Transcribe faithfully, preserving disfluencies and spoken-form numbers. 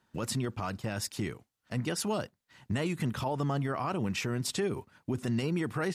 what's in your podcast queue. And guess what? Now you can call them on your auto insurance too with the Name Your Price